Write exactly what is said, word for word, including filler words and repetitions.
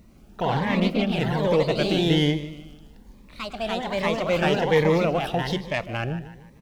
ก่อนหน้านี้เอ็มเห็นทำตัวปกติดีใครจะไปรู้ใครจะไปรู้หรอว่าเขาคิดแบบนั้น